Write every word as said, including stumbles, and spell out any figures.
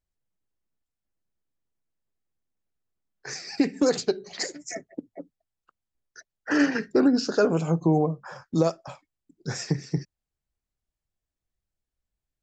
يقول لك شغال في الحكومة. لا.